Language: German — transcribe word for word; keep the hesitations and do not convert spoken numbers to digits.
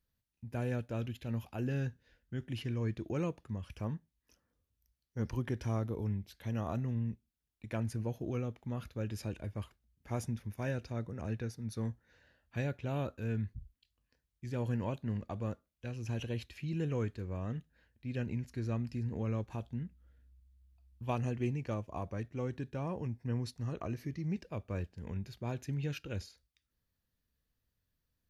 da ja dadurch dann auch alle mögliche Leute Urlaub gemacht haben, Brücketage und keine Ahnung, die ganze Woche Urlaub gemacht, weil das halt einfach passend vom Feiertag und all das und so. Ja, ja klar, ähm, ist ja auch in Ordnung, aber dass es halt recht viele Leute waren, die dann insgesamt diesen Urlaub hatten, waren halt weniger auf Arbeit Leute da und wir mussten halt alle für die mitarbeiten und das war halt ziemlicher Stress.